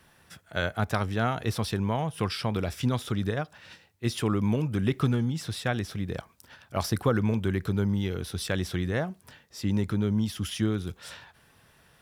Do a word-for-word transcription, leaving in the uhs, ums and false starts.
euh, intervient essentiellement sur le champ de la finance solidaire et sur le monde de l'économie sociale et solidaire. Alors, c'est quoi le monde de l'économie euh, sociale et solidaire ? C'est une économie soucieuse